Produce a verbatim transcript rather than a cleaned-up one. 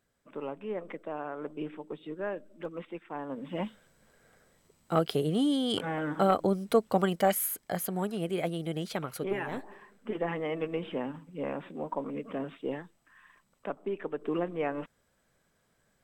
Satu lagi yang kita lebih fokus juga domestic violence ya. Oke, ini Nah, uh, untuk komunitas uh, semuanya ya, tidak hanya Indonesia maksudnya ya? ya, tidak hanya Indonesia, ya semua komunitas ya. Tapi kebetulan yang